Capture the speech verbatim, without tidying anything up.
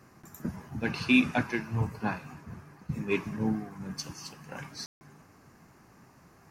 But he uttered no cry, he made no movements of surprise.